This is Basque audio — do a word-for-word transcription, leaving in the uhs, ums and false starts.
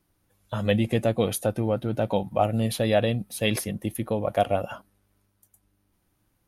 Ameriketako Estatu Batuetako Barne Sailaren sail zientifiko bakarra da.